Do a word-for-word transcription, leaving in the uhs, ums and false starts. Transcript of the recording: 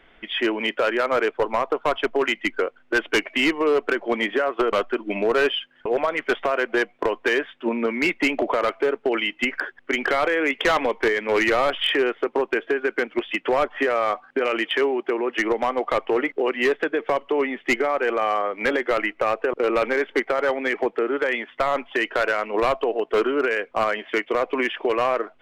Unitariana Reformată face politică, respectiv preconizează la Târgu Mureș o manifestare de protest, un meeting cu caracter politic, prin care îi cheamă pe enoriași să protesteze pentru situația de la Liceul Teologic Romano-Catolic, ori este de fapt o instigare la nelegalitate, la nerespectarea unei hotărâri a instanței care a anulat o hotărâre a inspectoratului școlar